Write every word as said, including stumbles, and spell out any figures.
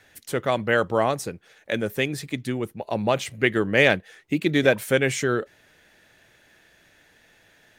took on Bear Bronson, and the things he could do with a much bigger man. He could do that finisher